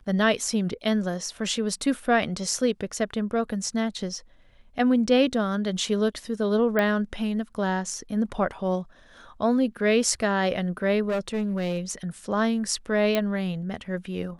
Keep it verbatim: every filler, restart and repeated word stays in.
The night seemed endless, for she was too frightened to sleep except in broken snatches, and when day dawned and she looked through the little round pane of glass in the porthole, only grey sky and grey weltering waves and flying spray and rain met her view.